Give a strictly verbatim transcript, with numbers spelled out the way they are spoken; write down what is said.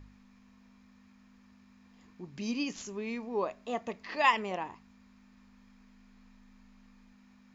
убери своего это камера